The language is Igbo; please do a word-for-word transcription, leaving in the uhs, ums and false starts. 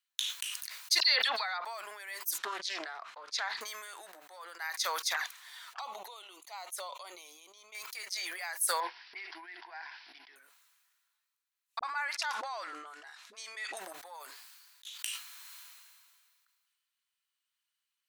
Chinedu gbara bọọlụ nwere ntụpọ ojii na ọcha n'ime ubu bọọlụ na-acha ọcha. Ọ bụ goolu nke atọ ọ na-enye n'ime nkeji iri atọ n'egwuregwu a bidoro. Ọmarịcha bọọlụ nọ n'ime ubu bọọlụ.